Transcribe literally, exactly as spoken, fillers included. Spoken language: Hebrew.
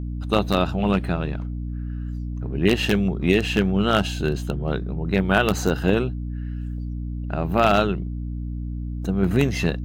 חטאת הרחמון לקריא. אבל יש, יש אמונה שאתה מגיע מעל השכל, אבל אתה מבין ש...